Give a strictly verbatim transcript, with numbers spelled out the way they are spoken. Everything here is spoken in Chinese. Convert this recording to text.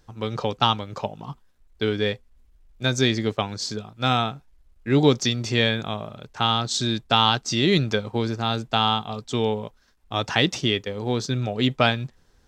门口大门口嘛，对不对？那这也是个方式啊。那如果今天呃他是搭捷运的，或者是他是搭呃坐呃台铁的，或者是某一班